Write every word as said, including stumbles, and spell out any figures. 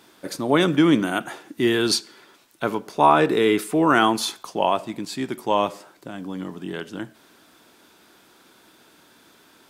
And the way I'm doing that is I've applied a four ounce cloth. You can see the cloth dangling over the edge there.